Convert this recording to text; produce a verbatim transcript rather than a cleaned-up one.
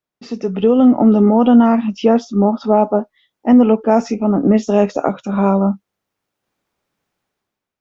Is het de bedoeling om de moordenaar, het juiste moordwapen en de locatie van het misdrijf te achterhalen?